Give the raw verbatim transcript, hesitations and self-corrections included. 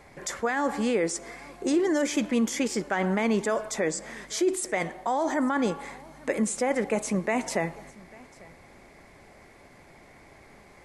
twelve years, even though she'd been treated by many doctors, she'd spent all her money, but instead of getting better,